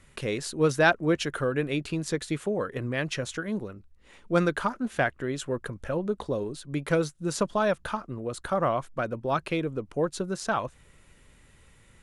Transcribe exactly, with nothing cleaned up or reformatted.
case was that which occurred in eighteen sixty-four in Manchester, England, when the cotton factories were compelled to close because the supply of cotton was cut off by the blockade of the ports of the South.